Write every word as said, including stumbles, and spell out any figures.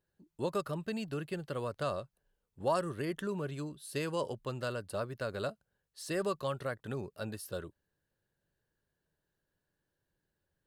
ఒక కంపెనీ దొరికిన తర్వాత, వారు రేట్లు మరియు సేవా ఒప్పందాల జాబితా గల సేవ కాంట్రాక్టును అందిస్తారు.